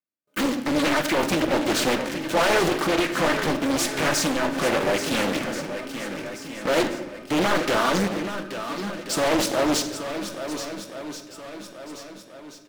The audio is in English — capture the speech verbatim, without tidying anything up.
And you have to think about this, like, why are the credit card companies passing out credit like candy? Right? They're not dumb. So I was, I was, I was, I was, I was, I was, I was, I was, I was